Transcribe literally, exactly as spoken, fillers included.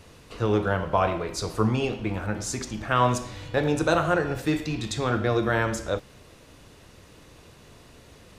kilogram of body weight. So for me, being one hundred sixty pounds, that means about one hundred fifty to two hundred milligrams of